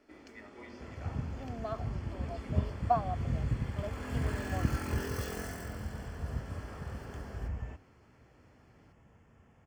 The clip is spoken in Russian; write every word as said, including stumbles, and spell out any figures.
Нахуй дура, заебала, блядь. Пластину не может включить.